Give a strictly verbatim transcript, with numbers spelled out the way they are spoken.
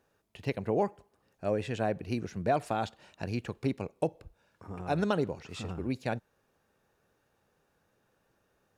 to take him to work. Oh, he says, I, but he was from Belfast and he took people up uh, on the minibus. He says, uh, but we can't.